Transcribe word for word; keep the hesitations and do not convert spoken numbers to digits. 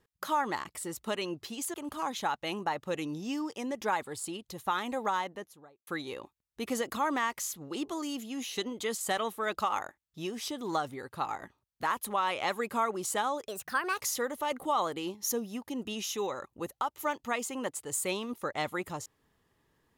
CarMax is putting peace in car shopping by putting you in the driver's seat to find a ride that's right for you. Because at CarMax, we believe you shouldn't just settle for a car. You should love your car. That's why every car we sell is CarMax certified quality, so you can be sure with upfront pricing that's the same for every customer.